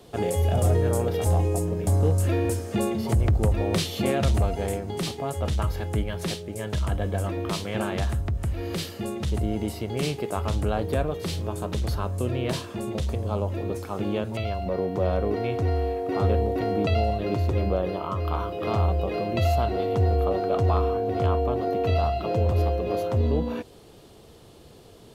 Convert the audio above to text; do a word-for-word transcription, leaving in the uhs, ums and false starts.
D S L R mirrorless atau apapun itu. Di sini gue mau share bagaimana apa tentang settingan-settingan yang ada dalam kamera ya. Jadi di sini kita akan belajar tentang satu persatu nih ya. Mungkin kalau untuk kalian nih yang baru-baru nih, kalian mungkin bingung nih, di sini banyak angka-angka atau tulisan ya, yang kalian nggak paham ini apa. Nanti kita akan ulas satu persatu.